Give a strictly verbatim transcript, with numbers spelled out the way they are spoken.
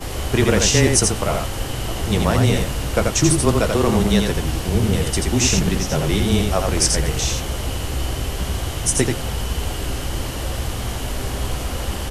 превращается в прах. Внимание, как чувство, которому нет объяснения в текущем представлении о происходящем.